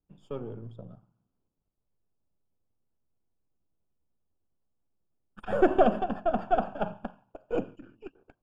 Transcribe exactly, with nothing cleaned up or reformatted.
Soruyorum sana.